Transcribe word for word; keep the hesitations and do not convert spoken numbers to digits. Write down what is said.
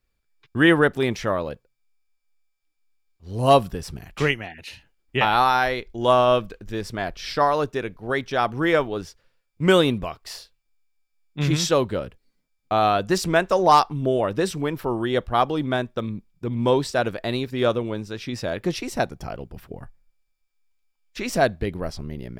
Rhea Ripley and Charlotte. Love this match. Great match. Yeah. I loved this match. Charlotte did a great job. Rhea was million bucks. Mm-hmm. She's so good. Uh, this meant a lot more. This win for Rhea probably meant the, the most out of any of the other wins that she's had, because she's had the title before. She's had big WrestleMania